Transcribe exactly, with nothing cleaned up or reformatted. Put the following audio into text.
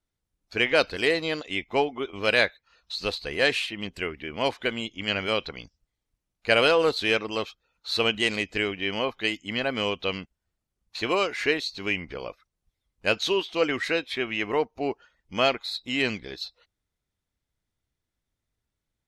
Фрегат «Ленин» и «Колг Варяг» с настоящими трехдюймовками и минометами. Каравелла «Свердлов» с самодельной трехдюймовкой и минометом. Всего шесть вымпелов. Отсутствовали ушедшие в Европу Маркс и Энгельс